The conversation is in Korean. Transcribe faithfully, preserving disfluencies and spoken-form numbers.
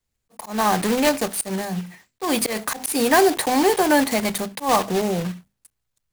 거나 능력이 없으면 또 이제 같이 일하는 동료들은 되게 좋더라고.